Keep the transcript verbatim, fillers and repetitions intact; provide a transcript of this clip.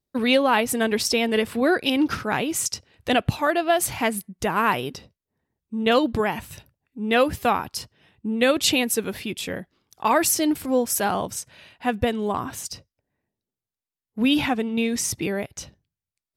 realize and understand that if we're in Christ, then a part of us has died. No breath, no thought, no chance of a future. Our sinful selves have been lost. We have a new spirit.